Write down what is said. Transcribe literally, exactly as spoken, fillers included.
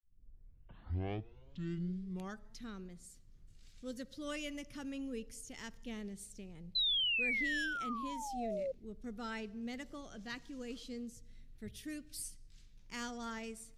Captain Mark Thomas will deploy in the coming weeks to Afghanistan, where he and his unit will provide medical evacuations for troops, allies,